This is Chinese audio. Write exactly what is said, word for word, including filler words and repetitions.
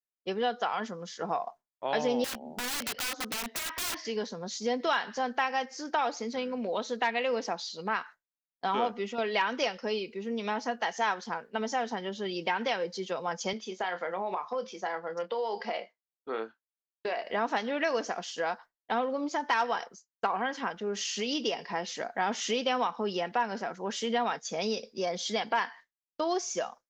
也不知道早上什么时候，哦、而且你也得告诉别人大概是一个什么时间段，这样大概知道形成一个模式，大概六个小时嘛。然后比如说两点可以，比如说你们要想打下午场，那么下午场就是以两点为基准，往前提三十分钟或往后提三十分钟都 OK。对对，然后反正就是六个小时。然后如果我们想打晚早上场，就是十一点开始，然后十一点往后延半个小时，或十一点往前延延十点半都行。